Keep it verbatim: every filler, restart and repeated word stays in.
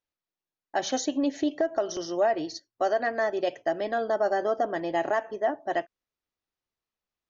Això significa que els usuaris poden anar directament al navegador de manera ràpida per explorar.